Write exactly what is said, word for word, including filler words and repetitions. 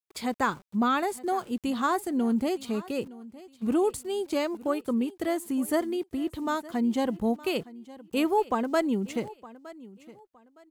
છતાં, માણસનો ઇતિહાસ નોંધે છે કે, બ્રુટ્સની જેમ કોઈક મિત્ર સીઝરની પીઠમાં ખંજર ભોંકે એવું પણ બન્યું છે.